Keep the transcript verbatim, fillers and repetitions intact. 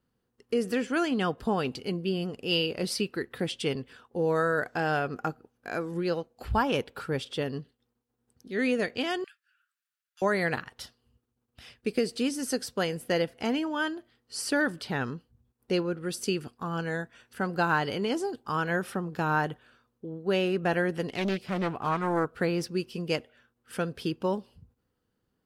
is there's really no point in being a, a secret Christian or um, a, a real quiet Christian. You're either in or you're not. Because Jesus explains that if anyone served him, they would receive honor from God. And isn't honor from God way better than any kind of honor or praise we can get from people?